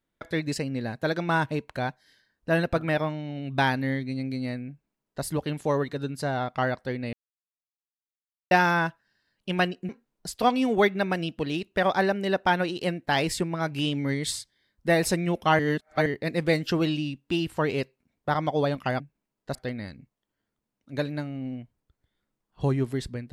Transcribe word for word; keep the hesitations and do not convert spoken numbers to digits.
character design nila. Talagang ma-hype ka. Lalo na pag merong banner, ganyan-ganyan. Tapos looking forward ka dun sa character na yun. Kaya, imani- strong yung word na manipulate, pero alam nila paano i-entice yung mga gamers dahil sa new character and eventually pay for it para makuha yung character na yan. Ang galing ng Hoyoverse ba yun?